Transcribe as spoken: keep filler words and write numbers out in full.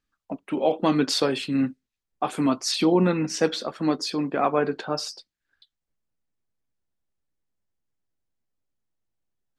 ob du auch mal mit solchen Affirmationen, Selbstaffirmationen gearbeitet hast.